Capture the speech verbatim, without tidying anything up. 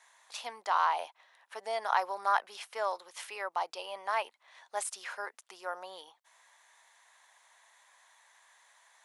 Let him die, for then I will not be filled with fear by day and night, lest he hurt thee or me.